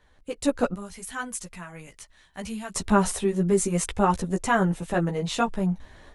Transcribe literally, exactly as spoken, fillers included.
It took up both his hands to carry it, and he had to pass through the busiest part of the town for feminine shopping.